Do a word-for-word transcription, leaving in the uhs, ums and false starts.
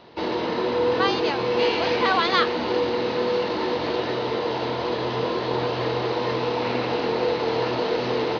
慢一点，我已经开完了。